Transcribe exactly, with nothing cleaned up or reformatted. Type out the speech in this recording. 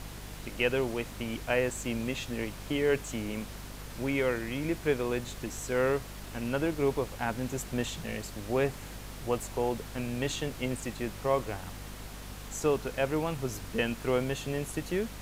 Together with the I S C Missionary Care team, we are really privileged to serve another group of Adventist missionaries with what's called a Mission Institute program. So to everyone who's been through a Mission Institute,